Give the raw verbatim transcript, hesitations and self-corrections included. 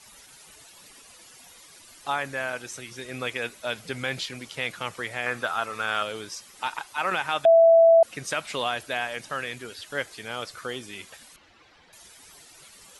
I know, just like in like a, a dimension we can't comprehend. I don't know. It was I I don't know how they conceptualize that and turn it into a script. You know, it's crazy.